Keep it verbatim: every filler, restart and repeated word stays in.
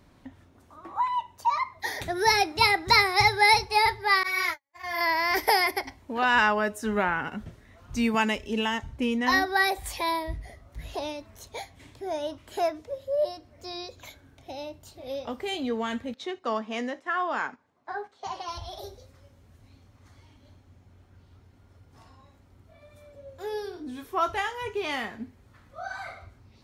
Wow, what's wrong? Do you want to eat dinner? I want to picture, picture, picture. Okay, you want picture? Go hand the towel up. Okay. Mm. Did you fall down again?